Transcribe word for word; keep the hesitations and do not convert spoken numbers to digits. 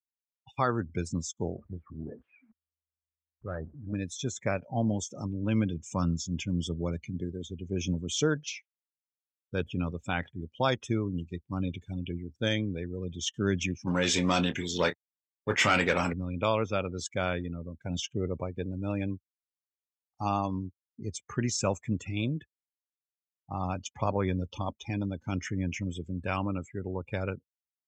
Harvard Business School is rich, right? I mean, it's just got almost unlimited funds in terms of what it can do. There's a division of research that, you know, the faculty apply to, and you get money to kind of do your thing. They really discourage you from raising money because, like, we're trying to get one hundred million dollars out of this guy, you know, don't kind of screw it up by getting a million. Um, it's pretty self-contained. Uh, it's probably in the top ten in the country in terms of endowment, if you were to look at it.